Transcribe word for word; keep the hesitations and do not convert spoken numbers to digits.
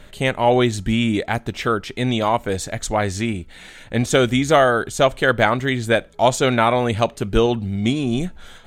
can't always be at the church, in the office, X Y Z. And so these are self-care boundaries that also not only help to build me,